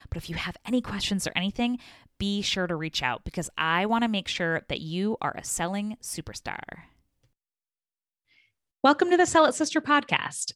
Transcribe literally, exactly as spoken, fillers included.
But if you have any questions or anything, be sure to reach out because I want to make sure that you are a selling superstar. Welcome to the Sell It Sister podcast.